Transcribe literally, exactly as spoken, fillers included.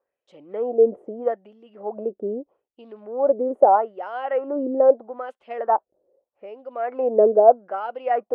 ಚೆನ್ನೈಲಿಂದ ಸೀದಾ ದಿಲ್ಲಿಗೆ ಹೋಗ್ಲಿಕ್ಕೆ ಇನ್ನು ಮೂರು ದಿವಸ ಯಾರೈನೂ ಇಲ್ಲ ಅಂತ ಗುಮಾಸ್ತ್ ಹೇಳ್ದ. ಹೆಂಗ್ ಮಾಡ್ಲಿ ನಂಗ ಗಾಬರಿ ಆಯ್ತು.